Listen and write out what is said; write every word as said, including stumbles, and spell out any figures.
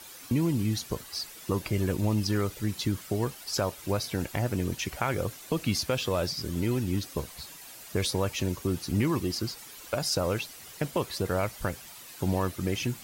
New and used books. Located at one oh three two four Southwestern Avenue in Chicago, Bookies specializes in new and used books. Their selection includes new releases, bestsellers, and books that are out of print. For more information,